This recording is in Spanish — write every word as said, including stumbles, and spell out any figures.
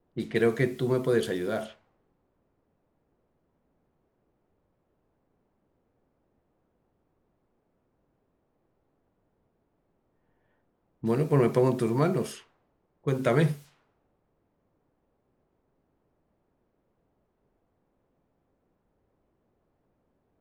y creo que tú me puedes ayudar. Bueno, pues me pongo en tus manos. Cuéntame.